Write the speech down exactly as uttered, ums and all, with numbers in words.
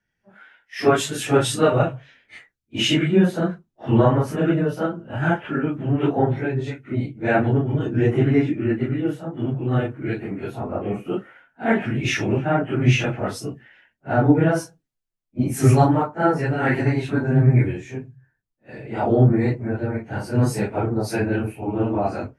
Şu açıda şu açıda var. İşi biliyorsan, kullanmasını biliyorsan her türlü bunu da kontrol edecek bir veya bunu bunu üretebilecek üretebiliyorsan, bunu kullanıp üretebiliyorsan daha doğrusu her türlü iş olur, her türlü iş yaparsın. Yani bu biraz sızlanmaktan ziyade harekete geçme dönemi gibi düşün. E, ya olmuyor etmiyor demektense nasıl yaparım, nasıl ederim soruları bazen